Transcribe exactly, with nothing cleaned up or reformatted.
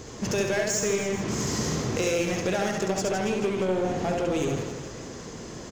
De caerse, eh, inesperadamente pasó la micro y lo atropelló.